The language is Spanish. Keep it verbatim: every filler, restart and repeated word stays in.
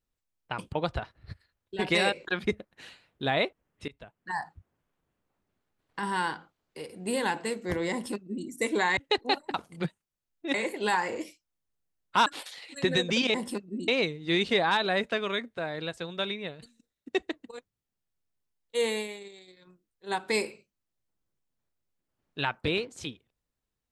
Tampoco está. La Queda T. ¿La E? Sí está. La- ajá. Eh, dije la T, pero ya que me dijiste la E. Una E, la E. Ah, te Primero, entendí. ya que me dijiste. E. Yo dije, ah, la E está correcta, en la segunda línea. Eh, la P. La P, sí.